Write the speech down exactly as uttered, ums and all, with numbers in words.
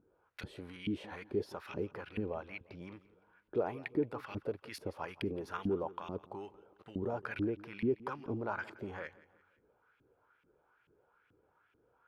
تشویش ہے کہ صفائی کرنے والی ٹیم کلائنٹ کے دفاتر کی صفائی کے نظام الاوقات کو پورا کرنے کے لیے کم عملہ رکھتی ہے۔